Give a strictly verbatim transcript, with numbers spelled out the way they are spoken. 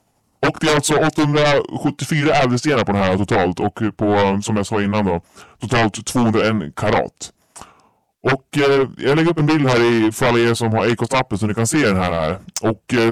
Och det är alltså åttahundrasjuttiofyra ädelstenar på den här totalt. Och på, som jag sa innan då, totalt tvåhundraen karat. Och eh, jag lägger upp en bild här i, för alla er som har Acast-appen så ni kan se den här. här. Och eh,